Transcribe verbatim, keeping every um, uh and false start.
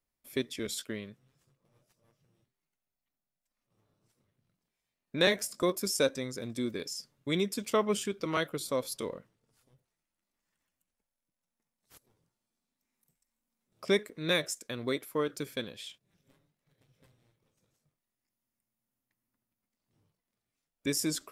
fit your screen. Next, go to Settings and do this. We need to troubleshoot the Microsoft Store. Click Next and wait for it to finish. This is